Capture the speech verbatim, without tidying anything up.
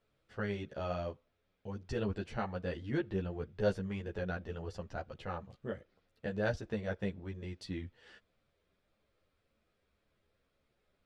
afraid of or dealing with the trauma that you're dealing with doesn't mean that they're not dealing with some type of trauma. Right. And that's the thing I think we need to